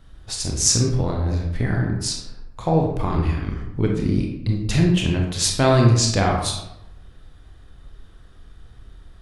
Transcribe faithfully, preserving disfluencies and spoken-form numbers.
and simple in his appearance, called upon him with the intention of dispelling his doubts.